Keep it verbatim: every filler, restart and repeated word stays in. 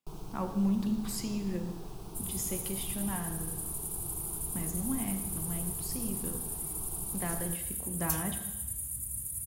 algo muito impossível de ser questionado. Mas não é, não é impossível. Dada a dificuldade